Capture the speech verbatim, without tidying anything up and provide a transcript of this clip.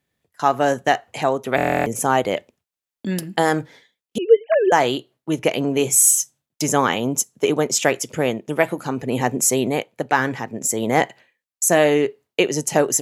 cover that held the rest inside it. Mm. Um, he was so late with getting this designed that it went straight to print. The record company hadn't seen it. The band hadn't seen it. So it was a total